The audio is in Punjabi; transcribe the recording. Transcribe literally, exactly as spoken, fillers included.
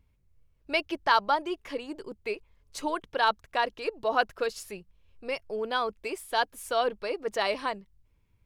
ਮੈਂ ਕਿਤਾਬਾਂ ਦੀ ਖ਼ਰੀਦ ਉੱਤੇ ਛੋਟ ਪ੍ਰਾਪਤ ਕਰਕੇ ਬਹੁਤ ਖੁਸ਼ ਸੀ। ਮੈਂ ਉਹਨਾਂ ਉੱਤੇ ਸੱਤ ਸੌ ਰੁਪਏ ਬਚਾਏ ਹਨ!